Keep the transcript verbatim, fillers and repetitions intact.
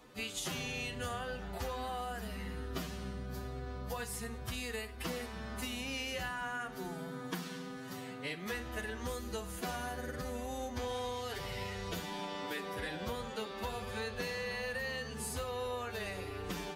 Vicino al cuore puoi sentire che ti amo, e mentre il mondo fa rumore, mentre il mondo può vedere